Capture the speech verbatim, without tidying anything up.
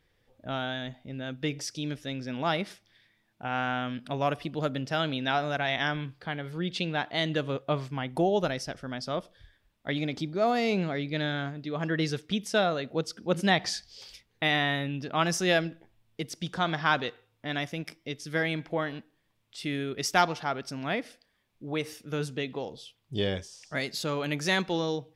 uh, in the big scheme of things in life. Um, a lot of people have been telling me, now that I am kind of reaching that end of, a, of my goal that I set for myself, are you going to keep going? Are you going to do one hundred days of pizza? Like what's, what's next? And honestly, I'm, it's become a habit. And I think it's very important to establish habits in life with those big goals. Yes. Right. So an example